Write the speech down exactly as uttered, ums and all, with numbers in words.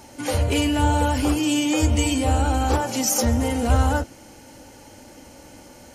इलाही दिया जिसने ला